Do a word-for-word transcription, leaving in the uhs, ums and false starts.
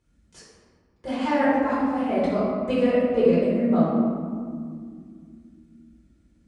The hair at the back of her head got bigger and bigger every month.